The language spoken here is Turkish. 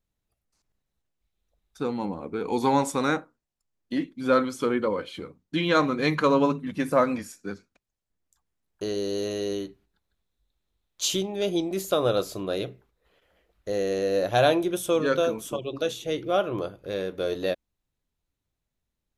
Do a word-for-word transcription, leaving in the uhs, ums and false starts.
Tamam abi. O zaman sana ilk güzel bir soruyla başlıyorum. Dünyanın en kalabalık ülkesi hangisidir? Ee, Çin ve Hindistan arasındayım. Ee, herhangi bir soruda Yakınsın. sorunda şey var mı? Ee, böyle